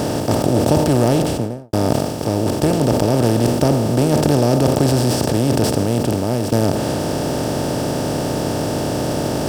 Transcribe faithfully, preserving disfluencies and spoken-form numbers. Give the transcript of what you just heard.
o copywriting, né? O termo da palavra, ele está bem atrelado a coisas escritas também e tudo mais, né?